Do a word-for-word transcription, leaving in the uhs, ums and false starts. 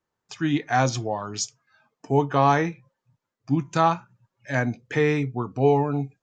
three Azwars, Pogai, Buta, and Pe were born